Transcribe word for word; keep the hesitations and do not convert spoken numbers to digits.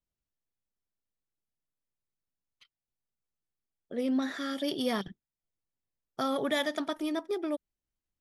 Lima hari ya. Eh, udah ada tempat nginepnya belum?